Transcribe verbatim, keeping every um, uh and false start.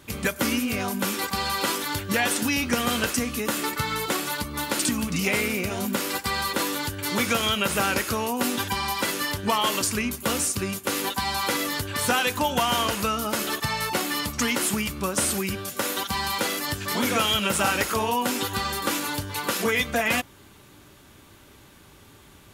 The P M. Yes, we're gonna take it to the A M. We're gonna Zydeco while asleep, asleep. Zydeco while the street sweepers sweep. We're gonna Zydeco way past.